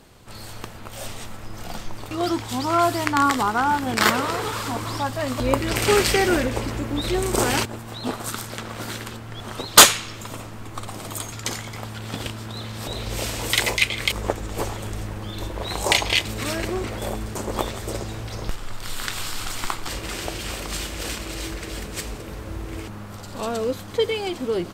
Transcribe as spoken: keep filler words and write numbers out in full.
이거도 걸어야 되나 말아야 되나? 어떡하죠? 얘를 폴대로 이렇게 조금 씌울까요? 아, 여기 스트링이 들어있어.